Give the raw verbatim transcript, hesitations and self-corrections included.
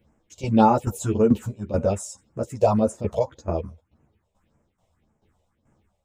die Nase zu rümpfen über das, was sie damals verbockt haben.